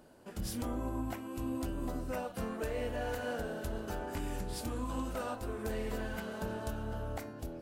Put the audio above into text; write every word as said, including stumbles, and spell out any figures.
Smooth operator, smooth operator.